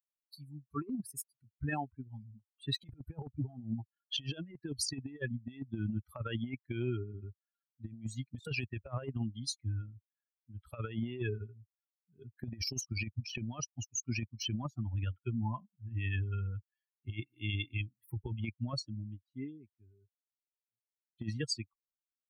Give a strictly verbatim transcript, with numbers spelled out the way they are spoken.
qui vous plaît ou c'est ce qui peut plaire au plus grand nombre? C'est ce qui peut plaire au plus grand nombre. J'ai jamais été obsédé à l'idée de ne travailler que euh, des musiques, mais ça j'étais pareil dans le disque, euh, de travailler euh, que des choses que j'écoute chez moi. Je pense que ce que j'écoute chez moi, ça ne regarde que moi. Et euh, et et il faut pas oublier que moi, c'est mon métier et que le plaisir, c'est